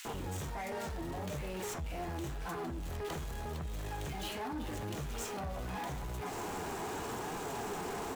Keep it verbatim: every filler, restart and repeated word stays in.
inspire and motivate and um, and challenge me. So. Uh,